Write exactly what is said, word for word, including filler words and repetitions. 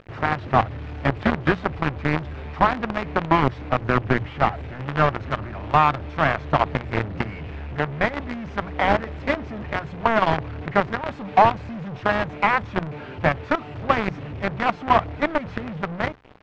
trash talk. And two disciplined teams trying to make the most of their big shots. And you know there's going to be a lot of trash talking indeed. There may be some added tension as well because there was some off-season transaction that took place. And guess what? It may change the make